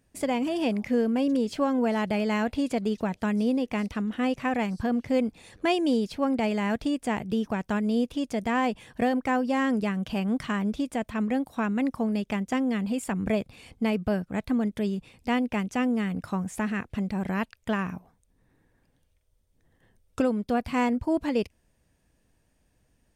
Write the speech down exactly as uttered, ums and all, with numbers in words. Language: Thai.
แสดงให้เห็นคือไม่มีช่วงเวลาใดแล้วที่จะดีกว่าตอนนี้ในการทำให้ค่าแรงเพิ่มขึ้นไม่มีช่วงใดแล้วที่จะดีกว่าตอนนี้ที่จะได้เริ่มก้าวย่างอย่างแข็งขันที่จะทำเรื่องความมั่นคงในการจ้างงานให้สำเร็จนายเบิร์กรัฐมนตรีด้านการจ้างงานของสหพันธรัฐกล่าวกลุ่มตัวแทนผู้ผลิต